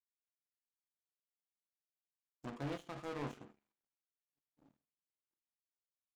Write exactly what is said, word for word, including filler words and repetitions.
Ну, конечно, хороший.